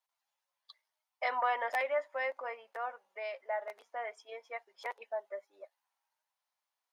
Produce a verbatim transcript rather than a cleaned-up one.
En Buenos Aires fue coeditor de la revista de ciencia ficción y fantasía.